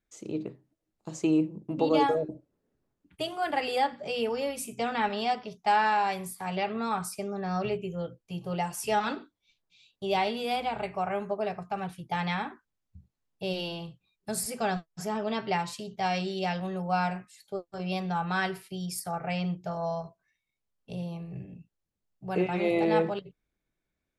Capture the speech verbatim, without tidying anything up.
Sí, así, un poco de Mira, todo. tengo en realidad, eh, voy a visitar a una amiga que está en Salerno haciendo una doble titu- titulación y de ahí la idea era recorrer un poco la costa amalfitana. Eh, no sé si conoces alguna playita ahí, algún lugar. Yo estuve viendo Amalfi, Sorrento, em, bueno, también está Eh, Nápoles.